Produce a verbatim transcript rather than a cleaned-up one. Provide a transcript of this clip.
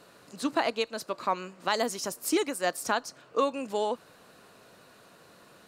ein super Ergebnis bekommen, weil er sich das Ziel gesetzt hat, irgendwo